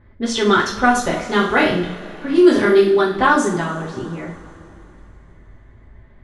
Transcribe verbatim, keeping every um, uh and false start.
Mister Mott's prospects now brightened, for he was earning one thousand dollars a year.